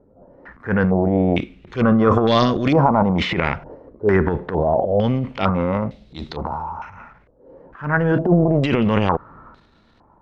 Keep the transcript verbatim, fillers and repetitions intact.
그는 우리 그는 여호와 우리 하나님이시라. 그의 법도가 온 땅에 있도다. 하나님이 어떤 분인지를 노래하고